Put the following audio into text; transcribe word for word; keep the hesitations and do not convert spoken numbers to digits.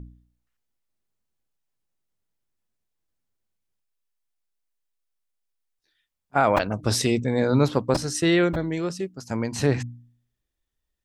Ah, bueno, pues sí, teniendo unos papás así, un amigo así, pues también se